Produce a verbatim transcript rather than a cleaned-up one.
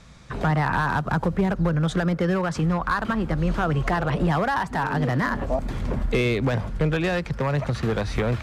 para a, a copiar, bueno, no solamente drogas, sino armas y también fabricarlas, y ahora hasta a granada. Eh, bueno, en realidad hay que tomar en consideración